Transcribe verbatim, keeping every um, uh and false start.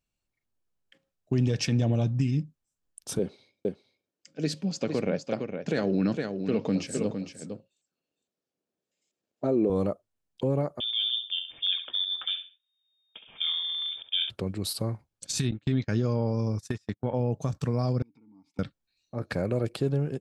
Quindi accendiamo la D? Sì. sì. Risposta, Risposta corretta. corretta. tre a uno. tre a uno. Te lo concedo. Te lo concedo. Allora, ora... Giusto? Sì, in chimica io sì, sì, ho quattro lauree e tre master. Ok, allora chiedimi